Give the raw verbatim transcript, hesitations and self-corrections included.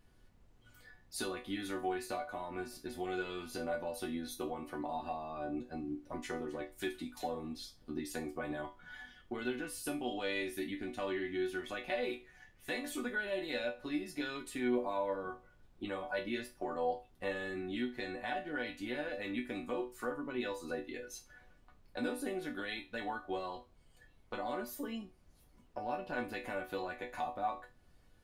So like user voice dot com is, is one of those, and I've also used the one from AHA, and, and I'm sure there's like fifty clones of these things by now, where they're just simple ways that you can tell your users like, hey, thanks for the great idea. Please go to our, you know, ideas portal, and you can add your idea and you can vote for everybody else's ideas. And those things are great. They work well. But honestly, a lot of times they kind of feel like a cop-out.